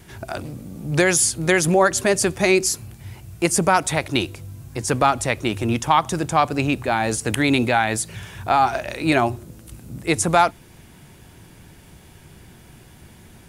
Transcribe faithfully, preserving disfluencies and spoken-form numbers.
Uh, there's, there's more expensive paints. It's about technique. It's about technique. And you talk to the top of the heap guys, the greening guys, uh, you know, it's about